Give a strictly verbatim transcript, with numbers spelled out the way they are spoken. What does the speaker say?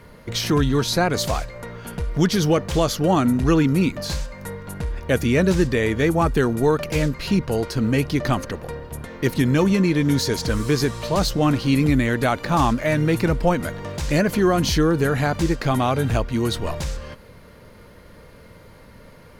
Make sure you're satisfied, which is what Plus One really means. At the end of the day, they want their work and people to make you comfortable. If you know you need a new system, visit plus one heating and air dot com and make an appointment. And if you're unsure, they're happy to come out and help you as well.